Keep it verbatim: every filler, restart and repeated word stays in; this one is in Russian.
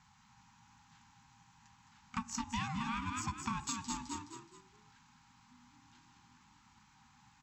Тебе нравится тачить?